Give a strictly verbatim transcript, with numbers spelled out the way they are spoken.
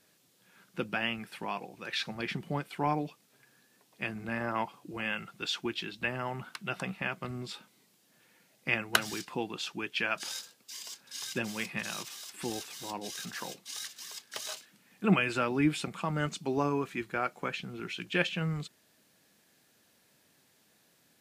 the bang throttle, the exclamation point throttle. And now when the switch is down, nothing happens. And when we pull the switch up, then we have full throttle control. Anyways, uh, leave some comments below if you've got questions or suggestions.